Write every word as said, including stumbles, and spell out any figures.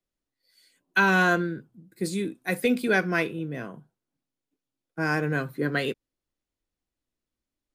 Um, because you, I think you have my email. Uh, I don't know if you have my email.